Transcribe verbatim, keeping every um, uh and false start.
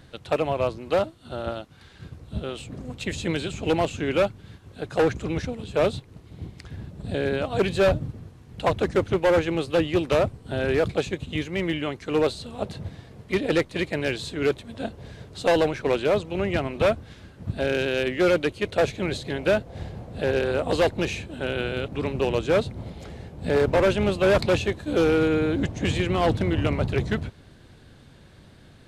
Tarım arazinde e, e, çiftçimizi sulama suyuyla e, kavuşturmuş olacağız. E, ayrıca Tahtaköprü Barajımızda yılda e, yaklaşık yirmi milyon kilowatt saat bir elektrik enerjisi üretimi de sağlamış olacağız. Bunun yanında e, yöredeki taşkın riskini de e, azaltmış e, durumda olacağız. E, barajımızda yaklaşık e, üç yüz yirmi altı milyon metreküp